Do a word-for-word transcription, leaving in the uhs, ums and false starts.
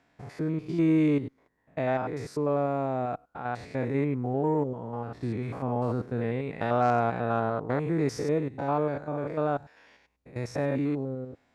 Um filme que é, a pessoa, acho que a Demi Moore, uma atriz famosa também, ela, ela vai envelhecer e tal, e acaba que ela recebe um,